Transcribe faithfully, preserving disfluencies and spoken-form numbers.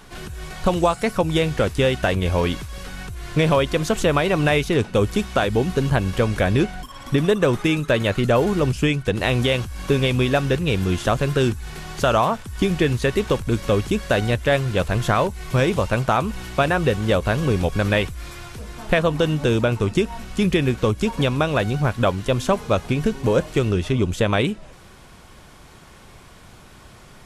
thông qua các không gian trò chơi tại ngày hội. Ngày hội chăm sóc xe máy năm nay sẽ được tổ chức tại bốn tỉnh thành trong cả nước. Điểm đến đầu tiên tại nhà thi đấu Long Xuyên, tỉnh An Giang từ ngày mười lăm đến ngày mười sáu tháng tư. Sau đó, chương trình sẽ tiếp tục được tổ chức tại Nha Trang vào tháng sáu, Huế vào tháng tám và Nam Định vào tháng mười một năm nay. Theo thông tin từ ban tổ chức, chương trình được tổ chức nhằm mang lại những hoạt động chăm sóc và kiến thức bổ ích cho người sử dụng xe máy.